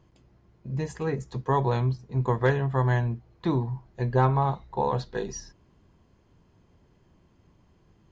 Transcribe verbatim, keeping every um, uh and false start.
This leads to problems in converting from an to a gamma color space.